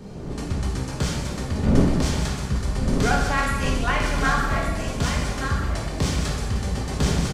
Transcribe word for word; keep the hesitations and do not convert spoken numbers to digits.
Broadcasting live from Alfred.